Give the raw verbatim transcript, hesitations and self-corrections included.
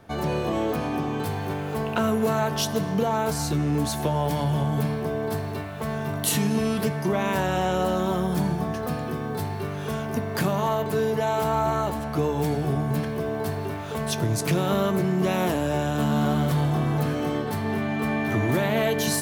I watch the blossoms fall to the ground, the carpet of gold, spring's coming down. Register